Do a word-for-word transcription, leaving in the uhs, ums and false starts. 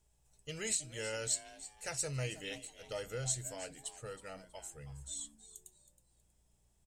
In recent years, Katamavik diversified its program offerings.